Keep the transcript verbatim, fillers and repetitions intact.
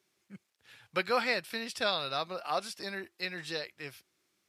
But go ahead, finish telling it. I'll, I'll just inter- interject if